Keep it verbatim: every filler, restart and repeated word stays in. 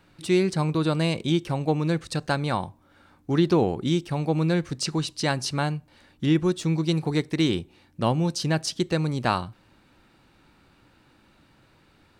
일주일 정도 전에 이 경고문을 붙였다며 우리도 이 경고문을 붙이고 싶지 않지만 일부 중국인 고객들이 너무 지나치기 때문이다.